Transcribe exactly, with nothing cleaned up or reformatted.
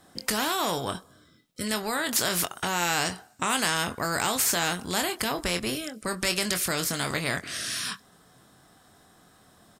go. In the words of uh, Anna or Elsa, let it go, baby. We're big into Frozen over here.